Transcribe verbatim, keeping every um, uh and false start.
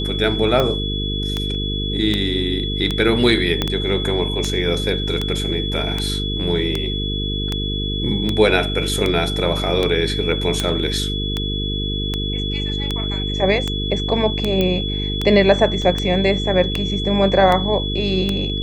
pues ya han volado. Y, y- pero muy bien, yo creo que hemos conseguido hacer tres personitas muy buenas personas, trabajadores y responsables. Es que eso es lo importante, ¿sabes? Es como que tener la satisfacción de saber que hiciste un buen trabajo y